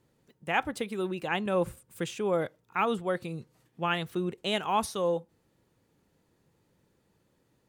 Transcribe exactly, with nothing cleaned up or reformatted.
that particular week, I know f- for sure I was working wine and food, and also